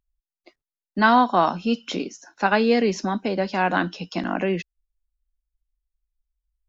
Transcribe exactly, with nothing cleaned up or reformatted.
نه آقا، هیچ چیز، فقط یه ریسمان پیدا کردم که کنار ریشم